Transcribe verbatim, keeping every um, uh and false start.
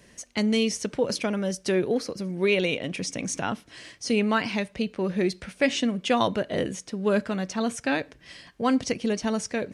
And these support astronomers do all sorts of really interesting stuff. So you might have people whose professional job it is to work on a telescope. One particular telescope